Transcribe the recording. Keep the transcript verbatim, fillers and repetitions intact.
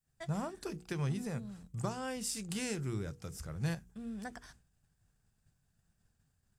なんといっても以前、うん、バーイシゲールやったんですからね、うん、なんか